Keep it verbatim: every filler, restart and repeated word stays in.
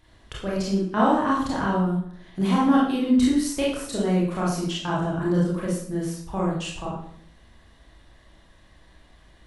waiting hour after hour, and had not even two sticks to lay across each other under the Christmas porridge pot.